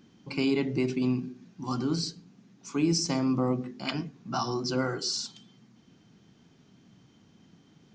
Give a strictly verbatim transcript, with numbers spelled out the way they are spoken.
Located between Vaduz, Friesenberg and Balzers.